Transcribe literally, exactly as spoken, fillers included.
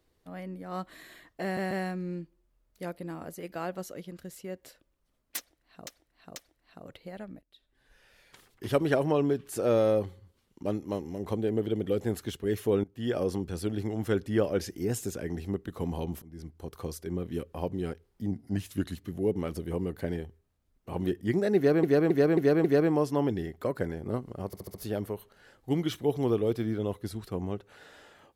neuen Jahr. Ähm, ja, genau. Also egal, was euch interessiert, haut, haut, haut her damit. Ich habe mich auch mal mit, äh, man, man, man kommt ja immer wieder mit Leuten ins Gespräch, vor allem die aus dem persönlichen Umfeld, die ja als erstes eigentlich mitbekommen haben von diesem Podcast immer. Wir haben ja ihn nicht wirklich beworben, also wir haben ja keine, haben wir irgendeine Werbe, Werbe, Werbe, Werbe, Werbemaßnahme? Nee, gar keine. Ne? Hat, hat sich einfach rumgesprochen oder Leute, die danach gesucht haben halt.